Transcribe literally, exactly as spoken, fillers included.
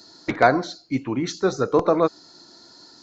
Americans i turistes de totes les edats.